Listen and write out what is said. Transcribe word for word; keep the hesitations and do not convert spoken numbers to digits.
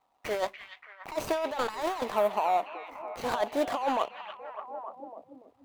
是他羞得满脸通红，只好低头猛